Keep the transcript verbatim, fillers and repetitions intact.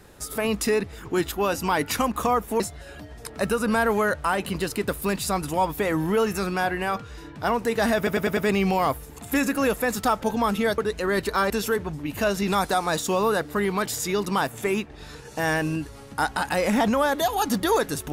fainted, which was my trump card for this. It doesn't matter where I can just get the flinches on this Wobbuffet. It really doesn't matter now. I don't think I have, have, have, have any more physically offensive top Pokemon here at the Regigigas at this rate, but because he knocked out my Swallow, that pretty much sealed my fate, and I, I, I had no idea what to do at this point.